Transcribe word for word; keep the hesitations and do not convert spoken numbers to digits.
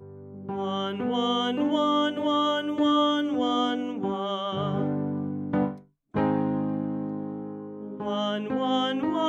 One, one, one, one, one, one, one. One, one, one.